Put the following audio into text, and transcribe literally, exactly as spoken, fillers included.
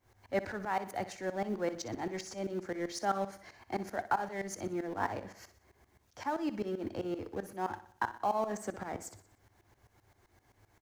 It provides extra language and understanding for yourself and for others in your life. Kelly being an eight was not at all a surprise.